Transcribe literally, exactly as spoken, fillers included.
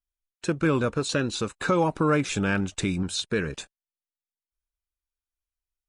To build up a sense of cooperation and team spirit.